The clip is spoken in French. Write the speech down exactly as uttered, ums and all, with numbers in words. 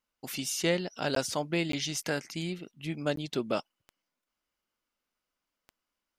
Officiel à l'Assemblée législative du Manitoba.